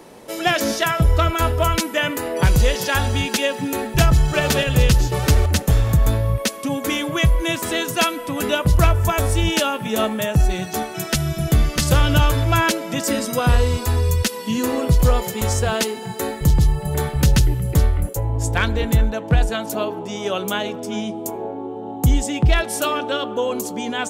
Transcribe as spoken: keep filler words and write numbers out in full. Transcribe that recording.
Flesh shall come upon them, and they shall be given the privilege to be witnesses unto the prophecy of your message. Son of man, this is why you'll prophesy. Standing in the presence of the Almighty, Ezekiel saw the bones being assembled.